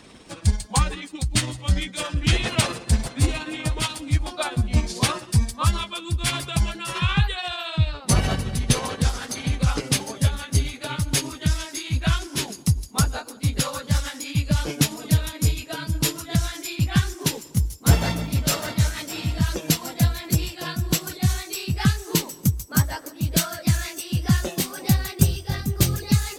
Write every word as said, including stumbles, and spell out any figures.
Bari kuku pagigambira, dia himang hibukan jiwa, mga bagugada mana aja. Mata kutido jangan diganggu, jangan diganggu, jangan diganggu. Mata kutido jangan diganggu, jangan diganggu, jangan diganggu. Mata kutido jangan diganggu, jangan diganggu, jangan diganggu. Mata kutido jangan diganggu, jangan diganggu, jangan